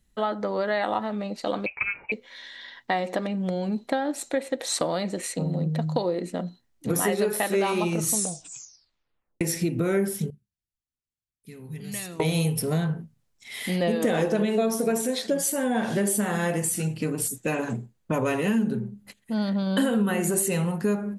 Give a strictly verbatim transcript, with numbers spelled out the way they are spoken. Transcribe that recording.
Ela, ela realmente ela me é, também muitas percepções, assim, muita Hum. coisa. Você Mas eu já quero dar uma aprofundada. fez, fez rebirthing, que é o Não, renascimento lá? Então, eu não. também gosto bastante dessa, dessa área assim que você está trabalhando, Uhum. mas assim, eu nunca